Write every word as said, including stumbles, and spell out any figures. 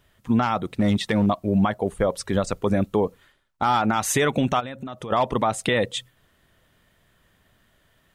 pro nado, que nem a gente tem o, o Michael Phelps, que já se aposentou. Ah, nasceram com um talento natural pro basquete.